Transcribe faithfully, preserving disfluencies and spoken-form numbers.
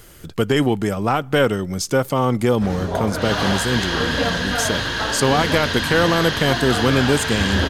but they will be a lot better when Stephon Gilmore comes back from his injury in week seven. So I got the Carolina Panthers winning this game